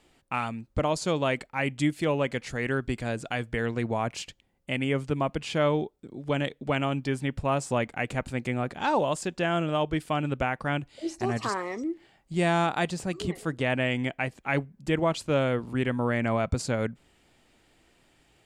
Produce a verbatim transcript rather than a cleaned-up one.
Um, but also, like, I do feel like a traitor because I've barely watched any of the Muppet Show when it went on Disney Plus. Like, I kept thinking, like, oh, I'll sit down and that'll be fun in the background. There's still and I time. Just, yeah, I just, like, keep forgetting. I I did watch the Rita Moreno episode.